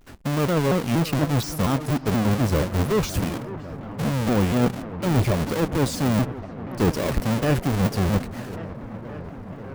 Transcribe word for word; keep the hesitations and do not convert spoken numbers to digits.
maar wat eentje bestaat die onder dezelfde worstelen. Een mooie, elegante oplossing, tot achttien dertig natuurlijk.